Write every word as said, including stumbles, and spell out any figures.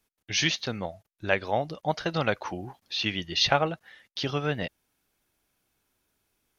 Justement, la Grande entrait dans la cour, suivie des Charles, qui revenaient.